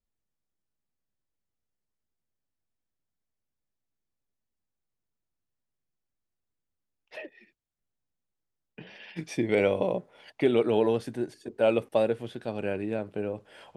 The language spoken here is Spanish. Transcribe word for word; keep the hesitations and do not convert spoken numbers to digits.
Sí, pero que lo luego luego si te si se enteran los padres, pues se cabrearían, pero